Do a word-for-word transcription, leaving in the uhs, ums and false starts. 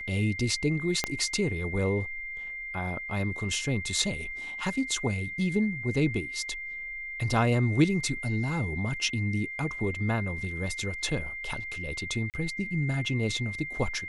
A distinguished exterior will, uh, I am constrained to say, have its way even with a beast, and I am willing to allow much in the outward manner of the restaurateur calculated to impress the imagination of the quadruped.